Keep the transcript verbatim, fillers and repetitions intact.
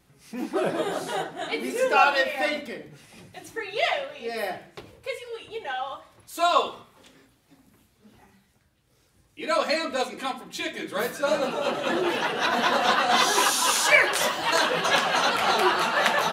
He started thinking. It's for you. Yeah. Because, you, you know. So, you know ham doesn't come from chickens, right, son? Shit!